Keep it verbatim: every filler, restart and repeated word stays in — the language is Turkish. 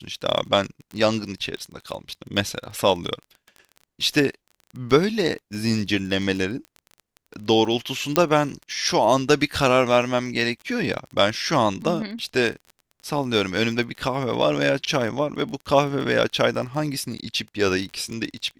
İşte abi ben yangın içerisinde kalmıştım mesela, sallıyorum. İşte böyle zincirlemelerin doğrultusunda ben şu anda bir karar vermem gerekiyor ya. Ben şu Hı anda hı. işte sallıyorum, önümde bir kahve var veya çay var ve bu kahve veya çaydan hangisini içip ya da ikisini de içip